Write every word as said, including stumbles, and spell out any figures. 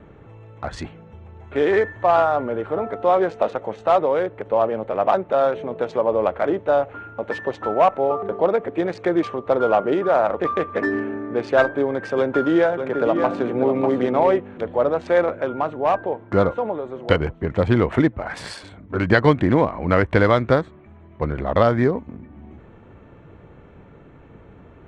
Así. Epa, me dijeron que todavía estás acostado, ¿eh? Que todavía no te levantas, no te has lavado la carita, no te has puesto guapo. Recuerda que tienes que disfrutar de la vida. Desearte un excelente día, excelente que te la día, pases muy, muy bien hoy. Recuerda ser el más guapo. Claro, somos los dos guapos. Te despiertas y lo flipas. El día continúa. Una vez te levantas, pones la radio,